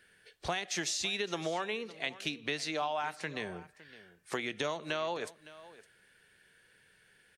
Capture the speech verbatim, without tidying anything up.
Plant your seed in the morning and keep busy all afternoon, for you don't know if